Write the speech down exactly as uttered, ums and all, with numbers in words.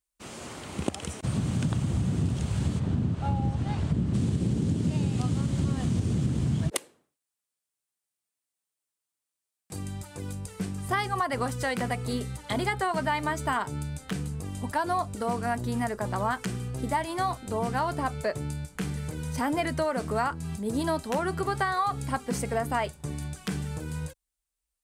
最後までご視聴いただきありがとうございました。他の動画が気になる方は左の動画をタップ、チャンネル登録は右の登録ボタンをタップしてください。